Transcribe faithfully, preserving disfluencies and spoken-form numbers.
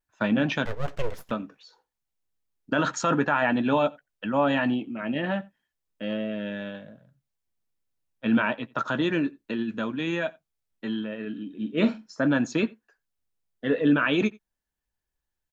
فاينانشال ريبورتنج ستاندردز. ده الاختصار بتاعها، يعني اللي هو اللي هو يعني معناها آه المع... التقارير الدوليه الايه استنى نسيت المعايير